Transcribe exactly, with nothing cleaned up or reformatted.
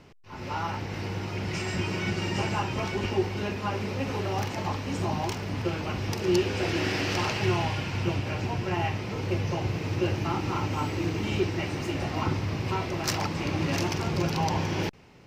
ประกาศกรมอุตุเตือนพายุฤดูร้อนฉบับที่สองโดยวันพรุ่งนี้จะมีฝนฟ้าคะนองลมกระโชกแรงลูกเห็บตกเกิดฟ้าผ่าบางพื้นที่ในสิบสี่จังหวัดภาคตะวันออกเฉียงเหนือและภาคตะวันออก